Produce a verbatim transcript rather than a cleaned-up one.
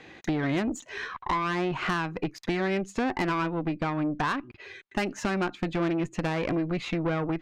experience. I have experienced it and I will be going back. Thanks so much for joining us today, and we wish you well with